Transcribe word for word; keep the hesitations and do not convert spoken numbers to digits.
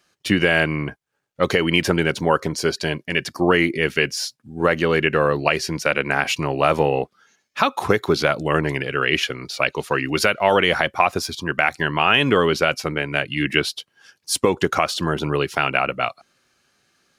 to then, okay, we need something that's more consistent, and it's great if it's regulated or licensed at a national level. How quick was that learning and iteration cycle for you? Was that already a hypothesis in your back of your mind, or was that something that you just spoke to customers and really found out about?